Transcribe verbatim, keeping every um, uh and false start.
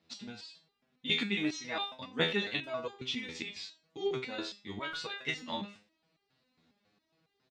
you could be missing out on regular inbound opportunities, all because your website isn't on the